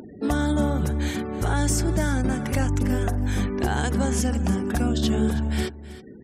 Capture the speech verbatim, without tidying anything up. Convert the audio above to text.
Malo pasudaná kratka, tá dva zrna kroča.